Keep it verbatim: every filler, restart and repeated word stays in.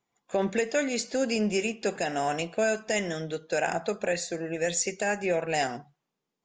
Completò gli studi in diritto canonico e ottenne un dottorato presso l'Università di Orléans.